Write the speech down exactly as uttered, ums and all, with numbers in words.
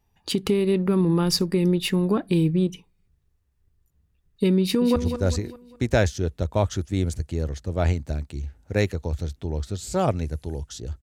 kiteereddwa mu maaso g'emicungwa ebiri. Emicungwa pitäisi, pitäisi syöttää kaksikymmentä viimeistä kierrosta vähintäänkin reikäkohtaiset tulokset, saa niitä tuloksia.